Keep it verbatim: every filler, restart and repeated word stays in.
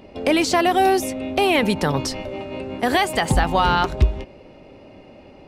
Elle est chaleureuse et invitante. Reste à savoir